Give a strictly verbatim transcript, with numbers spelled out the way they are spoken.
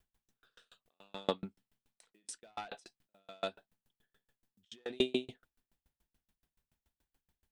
Um, it's got uh, Jenny